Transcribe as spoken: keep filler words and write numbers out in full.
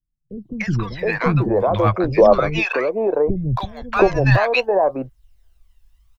Es considerado junto a Francisco Aguirre como padre de la